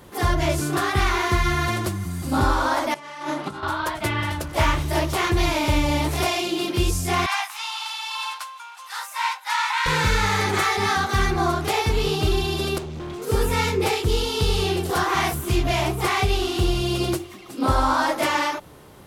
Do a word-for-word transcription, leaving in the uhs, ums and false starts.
تا بشمارم مادر مادر ده تا کمه خیلی بیشتر از این دوست دارم علاقمو ببین تو زندگیم تو هستی بهترین مادر